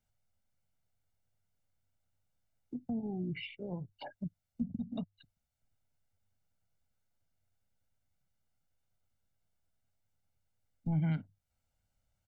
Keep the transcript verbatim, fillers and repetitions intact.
Ouh, chaud. Mhm.